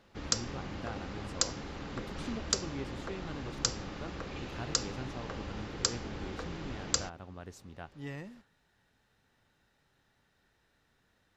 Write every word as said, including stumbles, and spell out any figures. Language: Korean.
여유도 아니다라면서 특수 목적을 위해서 수행하는 것이다 보니까 다른 예산 사업보다는 대외 공개에 신중해야 한다라고 말했습니다. 예.